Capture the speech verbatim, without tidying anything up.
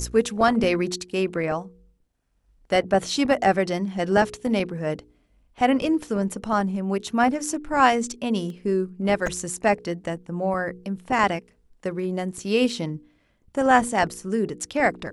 which one day reached Gabriel, that Bathsheba Everden had left the neighborhood, had an influence upon him which might have surprised any who never suspected that the more emphatic the renunciation, the less absolute its character.